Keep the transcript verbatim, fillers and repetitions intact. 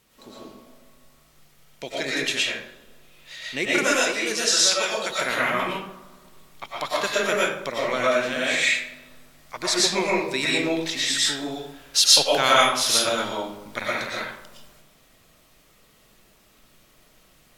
Pokrytče. Nejprve vyjde ze svého krámu a pak teprve prohlédneš, abys mohl vyjmout třísku z oka svého bratra.